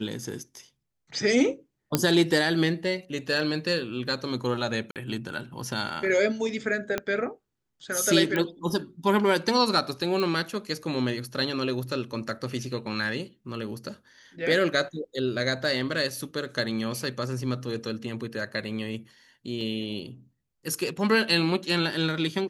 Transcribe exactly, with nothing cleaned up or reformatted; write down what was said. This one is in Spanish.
es este. ¿Sí? O sea, literalmente, literalmente el gato me curó la depre, literal. O sea, ¿Pero es muy diferente al perro? ¿Se nota la sí, lo- diferencia? o sea, por ejemplo, tengo dos gatos. Tengo uno macho que es como medio extraño, no le gusta el contacto físico con nadie, no le gusta. Pero ¿Ya? el gato, el- la gata hembra es súper cariñosa y pasa encima tuyo todo el tiempo y te da cariño y, y es que, por ejemplo, en, mu- en la, en la religión